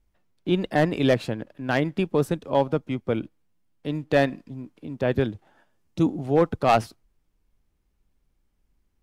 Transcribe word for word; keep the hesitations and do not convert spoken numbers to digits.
In an election, ninety percent of the people inten- entitled to vote cast